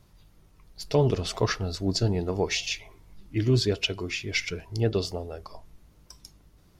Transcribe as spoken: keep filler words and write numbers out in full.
Stąd rozkoszne złudzenie nowości, iluzja czegoś jeszcze niedoznanego.